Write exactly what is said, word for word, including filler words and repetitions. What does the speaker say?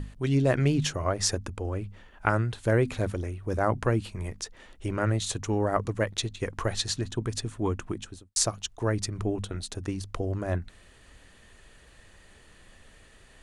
"Will you let me try?" said the boy, and, very cleverly, without breaking it, he managed to draw out the wretched yet precious little bit of wood which was of such great importance to these poor men.